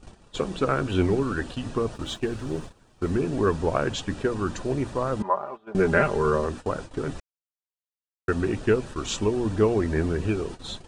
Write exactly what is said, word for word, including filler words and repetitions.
Sometimes, in order to keep up the schedule, the men were obliged to cover twenty-five miles in an hour on flat country to make up for slower going in the hills.